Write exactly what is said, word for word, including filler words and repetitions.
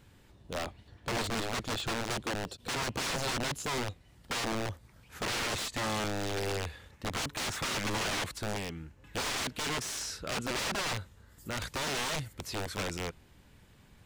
ja, bin ich nicht wirklich hungrig und kann ein paar so nutzen, um vielleicht die, die Podcast-Folge wieder aufzunehmen. Ja, heute ging es also weiter nach Delhi, beziehungsweise